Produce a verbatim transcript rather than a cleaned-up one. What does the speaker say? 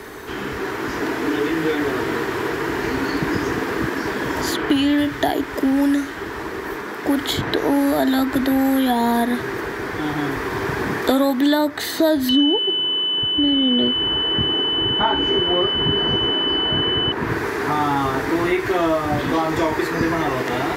Speed tycoon कुछ तो अलग दो यार। रोब्लॉक्स ज़ू नहीं नहीं नहीं हाँ वो हाँ तो एक जो आमच्या ऑफिसमध्ये पण आला होता